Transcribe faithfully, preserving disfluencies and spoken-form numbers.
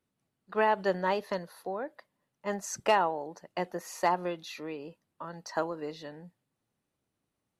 grabbed a knife and fork, and scowled at the savagery on television.